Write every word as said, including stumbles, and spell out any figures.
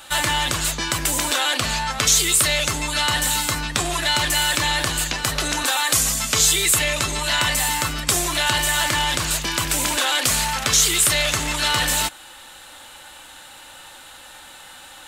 She say ooh la la, ooh la la la, ooh la la. She say ooh la la, ooh la la la, ooh la la. She say ooh la la.